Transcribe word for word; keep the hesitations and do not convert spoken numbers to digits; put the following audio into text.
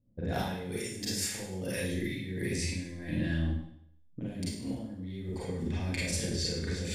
evaluate as full as your ear is hearing right now. But I didn't want to re-record the podcast episode because I